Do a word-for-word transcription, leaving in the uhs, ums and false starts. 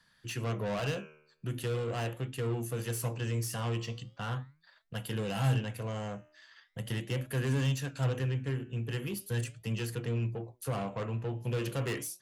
agora do que eu, a época que eu fazia só presencial e tinha que estar naquele horário, naquela, naquele tempo, porque às vezes a gente acaba tendo imprevisto, né? Tipo, tem dias que eu tenho um pouco, sei lá, eu acordo um pouco com dor de cabeça.